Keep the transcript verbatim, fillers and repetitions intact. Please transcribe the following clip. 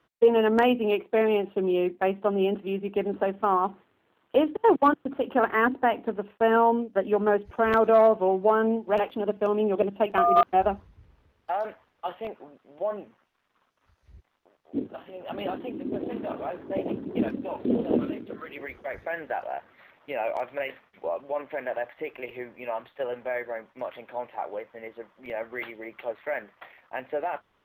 been an amazing experience from you based on the interviews you've given so far. Is there one particular aspect of the film that you're most proud of, or one reaction of the filming you're going to take back with you forever? Um, I think one. I think. I mean, I think the, the thing that I've made, you know, got some really, really great friends out there. You know, I've made well, one friend out there particularly who, you know, I'm still in very, very much in contact with, and is a, you know, really, really close friend. And so that's